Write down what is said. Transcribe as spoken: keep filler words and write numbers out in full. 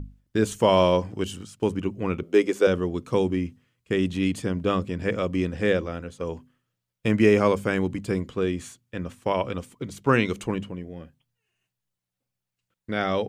this fall, which was supposed to be one of the biggest ever with Kobe, K G, Tim Duncan uh, being the headliner. So N B A Hall of Fame will be taking place in the fall, in the, in the spring of twenty twenty-one. Now,